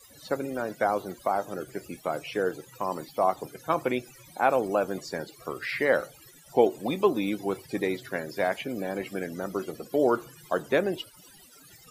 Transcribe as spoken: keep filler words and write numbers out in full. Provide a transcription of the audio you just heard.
seventy-nine thousand five hundred fifty-five shares of common stock of the company at eleven cents per share. Quote, we believe with today's transaction, management and members of the board are demonstrating